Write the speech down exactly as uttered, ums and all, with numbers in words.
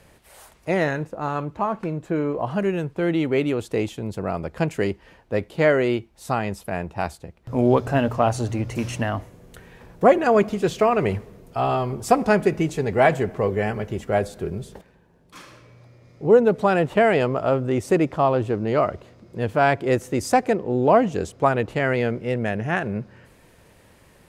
And I'm talking to one hundred thirty radio stations around the country that carry Science Fantastic. What kind of classes do you teach now? Right now I teach astronomy. Um, sometimes I teach in the graduate program. I teach grad students. We're in the planetarium of the City College of New York. In fact, it's the second largest planetarium in Manhattan.